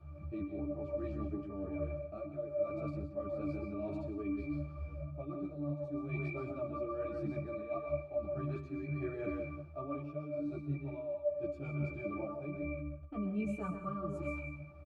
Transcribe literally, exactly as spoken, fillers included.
people across regional Victoria uh, going through that testing process in the last two weeks. If I look at the last two weeks, those numbers are really significantly up on the previous two-week period, and what it shows is that people are determined to do the right thing. And in New South Wales,